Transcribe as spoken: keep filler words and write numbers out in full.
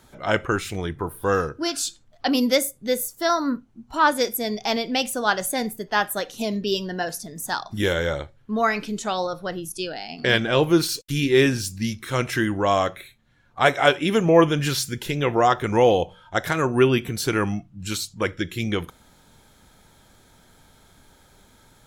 I personally prefer. Which, I mean, this this film posits, and, and it makes a lot of sense that that's like him being the most himself. Yeah, yeah. More in control of what he's doing. And Elvis, he is the country rock. I, I even more than just the king of rock and roll. I kind of really consider him just like the king of